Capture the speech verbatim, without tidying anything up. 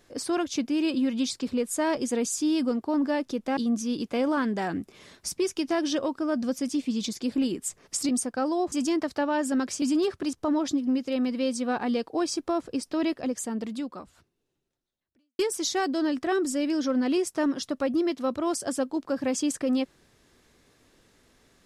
сорок четыре юридических лица из России, Гонконга, Китая, Индии и Таиланда. В списке также около двадцати физических лиц. Стрим Соколов, президент АвтоВАЗа Максим, среди них помощник Дмитрия Медведева Олег Осипов, историк Александр Дюков. Президент США Дональд Трамп заявил журналистам, что поднимет вопрос о закупках российской нефти.